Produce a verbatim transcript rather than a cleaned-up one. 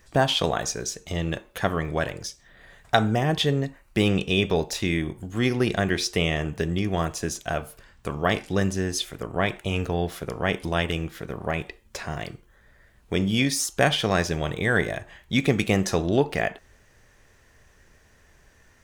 specializes in covering weddings. Imagine being able to really understand the nuances of the right lenses for the right angle, for the right lighting, for the right time. When you specialize in one area, you can begin to look at